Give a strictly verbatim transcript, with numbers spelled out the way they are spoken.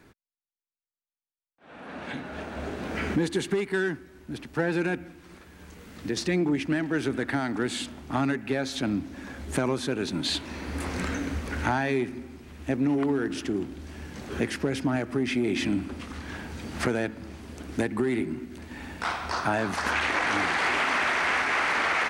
Mister Speaker, Mister President, distinguished members of the Congress, honored guests, and fellow citizens, I have no words to express my appreciation for that, that greeting. I've,